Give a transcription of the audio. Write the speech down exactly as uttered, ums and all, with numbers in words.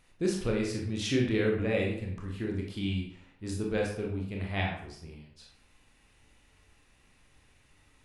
This place, if Monsieur d'Herblay can procure the key, is the best that we can have, was the answer.